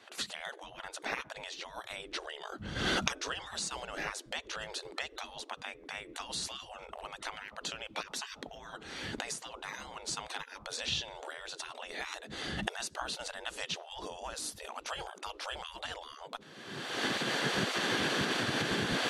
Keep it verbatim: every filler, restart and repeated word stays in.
scared, well, what ends up happening is you're a dreamer. A dreamer is someone who has big dreams and big goals, but they, they go slow and when the coming opportunity pops up, or they slow down when some kind of opposition rears its ugly head. And this person is an individual who is, you know, a dreamer. They'll dream all day long, but